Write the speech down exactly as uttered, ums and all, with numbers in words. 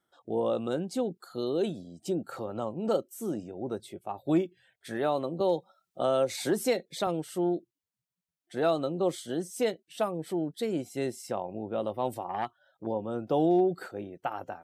我们就可以尽可能的自由的去发挥，只要能够呃实现上述只要能够实现上述这些小目标的方法，我们都可以大胆